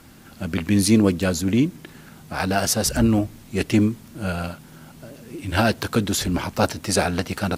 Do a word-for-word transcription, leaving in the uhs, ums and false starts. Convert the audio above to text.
بالبنزين والجازولين على أساس أنه يتم إنهاء التكدس في المحطات التسعة التي كانت